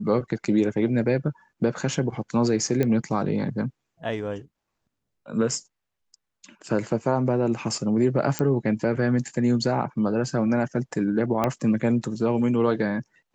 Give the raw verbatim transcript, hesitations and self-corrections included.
البوابة كانت كبيرة، فجبنا باب باب خشب وحطيناه زي سلم نطلع عليه يعني، فاهم؟ ايوه ايوه بس ف- ففعلا بقى ده اللي حصل. المدير بقى قفله، وكان فا- فاهم انت، تاني يوم زعق في المدرسة وان انا قفلت الباب وعرفت المكان اللي انتوا بتزوغوا منه راجع يعني.